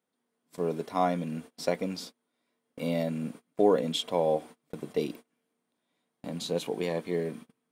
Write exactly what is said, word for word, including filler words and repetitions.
for the time and seconds, and four inch tall for the date. And so that's what we have here.